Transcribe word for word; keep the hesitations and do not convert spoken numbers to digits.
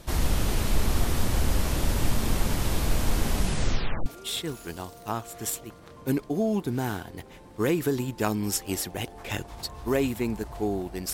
Children are fast asleep. An old man bravely dons his red coat, braving the cold in